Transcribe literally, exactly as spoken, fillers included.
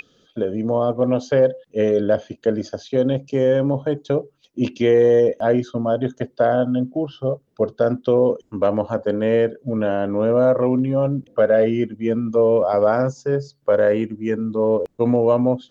Le dimos a conocer eh, las fiscalizaciones que hemos hecho y que hay sumarios que están en curso. Por tanto, vamos a tener una nueva reunión para ir viendo avances, para ir viendo cómo vamos